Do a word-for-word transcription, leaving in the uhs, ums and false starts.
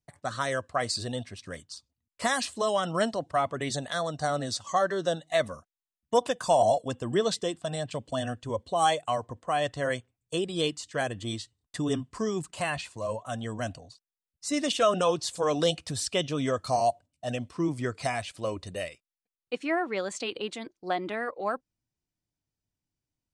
the higher prices and interest rates. Cash flow on rental properties in Allentown is harder than ever. Book a call with the Real Estate Financial Planner to apply our proprietary eighty-eight strategies to improve cash flow on your rentals. See the show notes for a link to schedule your call and improve your cash flow today. If you're a real estate agent, lender, or